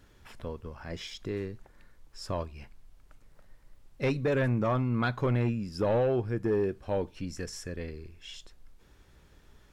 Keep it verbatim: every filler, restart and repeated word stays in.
هفتاد و هشت سایه. ای برندان مکن ای زاهد پاکیزه سرشت،